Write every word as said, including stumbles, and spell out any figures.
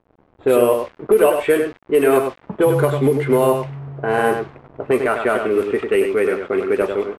So, good option, you know, don't cost much more. Um, I think I charge another fifteen quid or twenty quid or something.